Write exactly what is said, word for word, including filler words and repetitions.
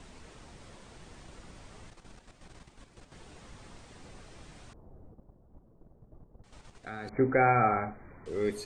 à, Chuka à. Ừ,